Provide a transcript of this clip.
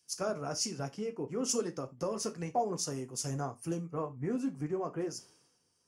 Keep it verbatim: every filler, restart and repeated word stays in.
पुरस्कार राशि राखिएको यो शोले त दर्शक नै पाउन सकेको छैन। फिल्म र म्युजिक भिडियोमा क्रेज